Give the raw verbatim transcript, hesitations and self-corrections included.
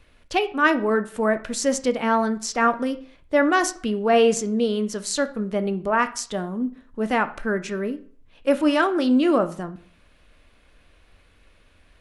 "Take my word for it," persisted Allan stoutly. "There must be ways and means of circumventing Blackstone without perjury, if we only knew of them."